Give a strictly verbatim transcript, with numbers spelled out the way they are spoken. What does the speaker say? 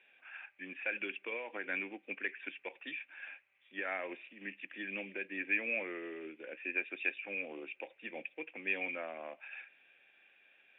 d'une salle de sport et d'un nouveau complexe sportif qui a aussi multiplié le nombre d'adhésions euh, à ces associations euh, sportives, entre autres, mais on a